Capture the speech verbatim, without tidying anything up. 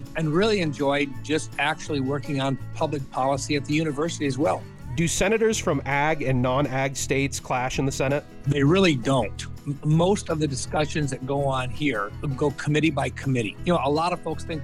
and really enjoyed just actually working on public policy at the university as well. Do senators from ag and non-ag states clash in the Senate? They really don't. Most of the discussions that go on here go committee by committee. You know, a lot of folks think